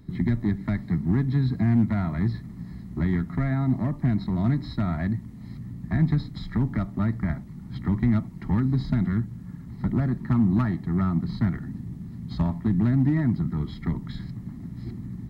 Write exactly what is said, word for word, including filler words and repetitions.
You get the effect of ridges and valleys. Lay your crayon or pencil on its side and just stroke up like that, stroking up toward the center, but let it come light around the center. Softly blend the ends of those strokes.